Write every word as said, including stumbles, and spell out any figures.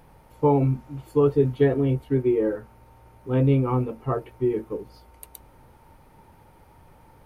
Foam floated gently through the air, landing on the parked vehicles.